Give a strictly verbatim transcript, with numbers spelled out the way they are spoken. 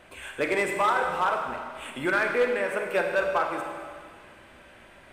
लेकिन इस बार भारत ने यूनाइटेड नेशन के अंदर पाकिस्तान